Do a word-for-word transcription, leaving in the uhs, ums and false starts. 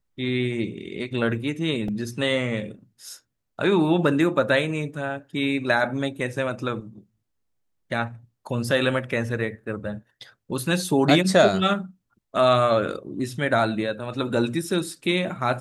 कि एक लड़की थी जिसने, अभी वो बंदी को पता ही नहीं था कि लैब में कैसे, मतलब क्या, कौन सा एलिमेंट कैसे रिएक्ट करता है। उसने सोडियम अच्छा। को ना अ, इसमें डाल दिया था, मतलब गलती से उसके हाथ